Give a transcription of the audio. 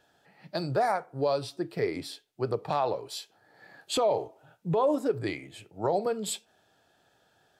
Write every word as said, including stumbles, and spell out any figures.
And that was the case with Apollos. So, both of these, Romans